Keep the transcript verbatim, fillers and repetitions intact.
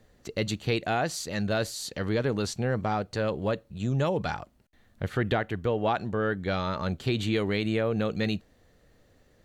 to educate us and thus every other listener about uh, what you know about. I've heard Doctor Bill Wattenberg uh, on K G O Radio note many